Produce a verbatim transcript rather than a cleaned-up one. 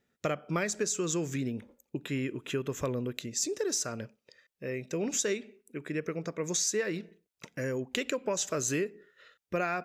para mais pessoas ouvirem o que, o que eu tô falando aqui. Se interessar, né? É, então, eu não sei. Eu queria perguntar para você aí, é, o que que eu posso fazer para